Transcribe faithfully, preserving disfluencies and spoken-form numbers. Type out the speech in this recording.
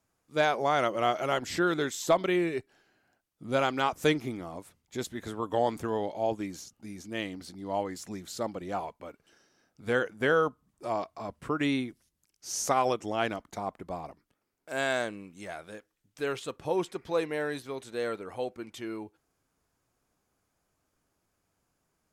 that lineup, and, I, and I'm sure there's somebody that I'm not thinking of, just because we're going through all these these names, and you always leave somebody out. But they're they're uh, a pretty solid lineup, top to bottom. And yeah, they they're supposed to play Marysville today, or they're hoping to.